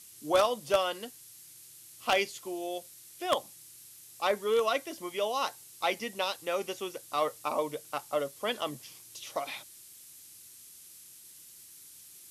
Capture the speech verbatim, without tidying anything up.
well done high school film. I really like this movie a lot. I did not know this was out out out of print. I'm trying.